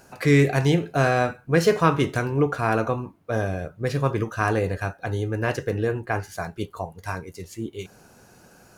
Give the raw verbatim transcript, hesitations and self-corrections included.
คืออันนี้เอ่อไม่ใช่ความผิดทั้งลูกค้าแล้วก็เอ่อไม่ใช่ความผิดลูกค้าเลยนะครับอันนี้มันน่าจะเป็นเรื่องการสื่อสารผิดของทางเอเจนซีเอง